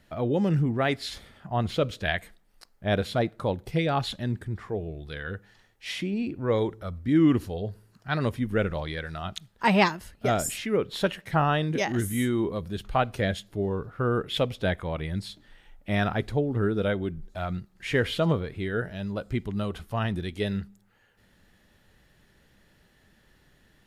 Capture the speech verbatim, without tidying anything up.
a woman who writes on Substack at a site called Chaos and Control there. She wrote a beautiful, I don't know if you've read it all yet or not. I have, yes. Uh, she wrote such a kind yes. review of this podcast for her Substack audience, and I told her that I would um, share some of it here and let people know to find it. Again,